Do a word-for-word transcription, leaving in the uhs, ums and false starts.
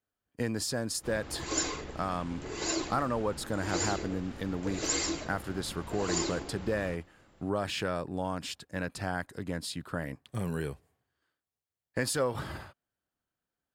in the sense that um, I don't know what's going to have happened in, in the week after this recording, but today Russia launched an attack against Ukraine. Unreal. And so